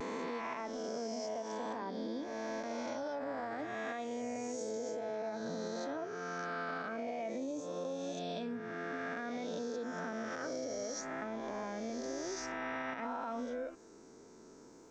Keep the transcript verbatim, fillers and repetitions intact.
Setiap hari. Hello everyone, my name is Sarah Hisham. I'm a Lebanese and I'm an Indian comic artist and a mentalist and founder